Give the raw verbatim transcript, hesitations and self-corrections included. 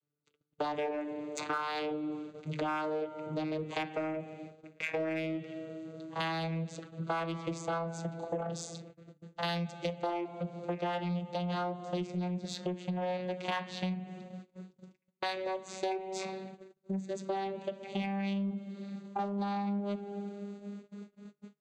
butter, thyme, garlic, lemon pepper, curry, and barbecue sauce, of course. And if I forgot anything, I'll place it in the description or in the caption. And that's it. This is what I'm preparing along with